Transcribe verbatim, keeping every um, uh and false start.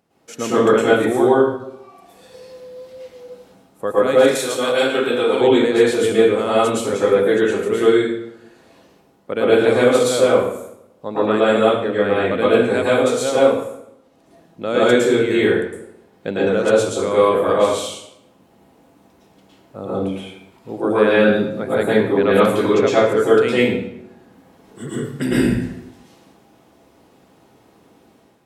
Number twenty-four. For Christ has not entered into the holy places made with hands, which are the figures of the true, but into heaven itself. Underline that in your mind, but into heaven itself. Now to appear in the presence of God for us. And over then, I think we'll have to go to chapter thirteen.